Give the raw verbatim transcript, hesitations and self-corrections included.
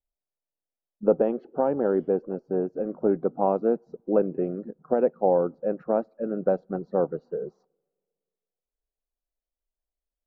The bank's primary businesses include deposits, lending, credit cards, and trust and investment services.